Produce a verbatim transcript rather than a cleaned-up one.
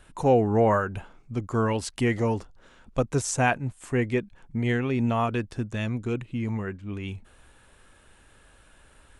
Cole roared. The girls giggled, but the satin frigate merely nodded to them good-humoredly.